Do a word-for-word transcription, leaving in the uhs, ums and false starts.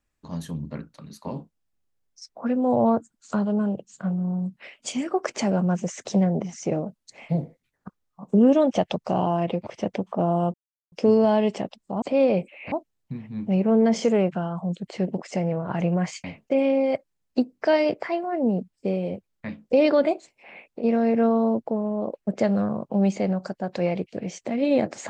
関心を持たれてたんですか？これも、あれなんです。あの、中国茶がまず好きなんですよ。ウーロン茶とか、緑茶とか、プーアール茶とかで、うんうん、いろんな種類が本当中国茶にはありまして、で、一回台湾に行って、英語でいろいろこう、お茶のお店の方とやり取りしたり、あと